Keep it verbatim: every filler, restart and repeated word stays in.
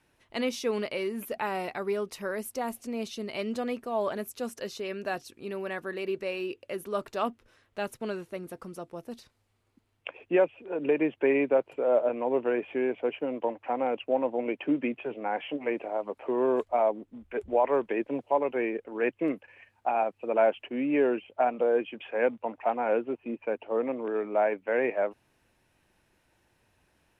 Inishowen is uh, a real tourist destination in Donegal, and it's just a shame that, you know, whenever Lady Bay is looked up, that's one of the things that comes up with it. Yes, uh, Ladies Bay, that's uh, another very serious issue in Buncrana. It's one of only two beaches nationally to have a poor uh, water bathing quality rating uh, for the last two years. And uh, as you've said, Buncrana is a seaside town and we rely very heavily